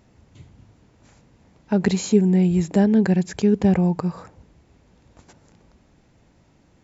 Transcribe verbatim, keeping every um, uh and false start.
агрессивная езда на городских дорогах